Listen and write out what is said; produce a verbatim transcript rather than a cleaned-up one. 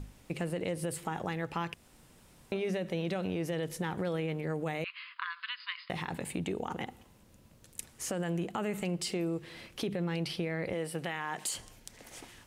because it is this flatliner pocket. If you use it, then you don't use it. It's not really in your way, uh, but it's nice to have if you do want it. So then the other thing to keep in mind here is that